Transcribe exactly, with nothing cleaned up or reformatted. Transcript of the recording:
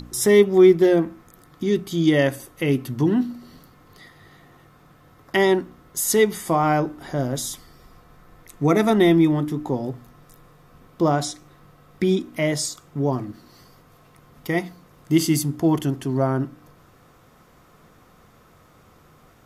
save with uh, U T F eight boom and save file as whatever name you want to call plus P S one. Okay, this is important to run